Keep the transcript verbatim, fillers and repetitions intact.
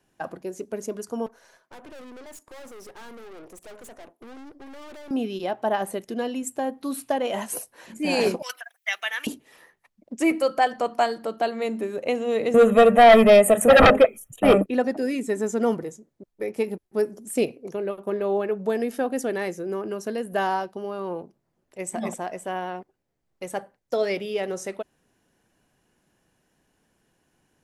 porque siempre, siempre es como, ah, pero dime las cosas. Yo, ah, no, bueno, entonces tengo que sacar un- una hora de mi día para hacerte una lista de tus tareas. O sea, Sí, otra tarea para mí. sí, total, total, totalmente. Eso, eso es verdad y debe ser súper frustrante. Y lo que tú dices, esos nombres, eh, que, que, pues, sí, con lo, con lo bueno, bueno y feo que suena eso, no, no se les da como esa, No. esa, esa, esa todería, no sé cuál